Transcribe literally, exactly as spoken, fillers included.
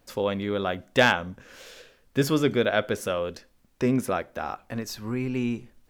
and you were like, damn, this was a good episode, things like that. And it's really